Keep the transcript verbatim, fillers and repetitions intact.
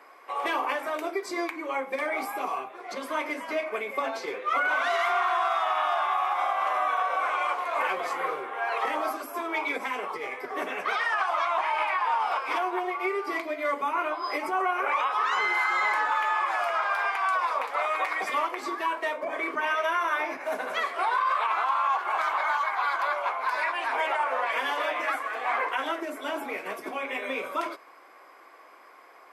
Now, as I look at you, you are very soft, just like his dick when he fucks you. Okay. That was rude. That was assuming you had a dick. You don't really need a dick when you're a bottom. It's alright. As long as you got that pretty brown eye. And I love this, I love this lesbian that's pointing at me. Fuck.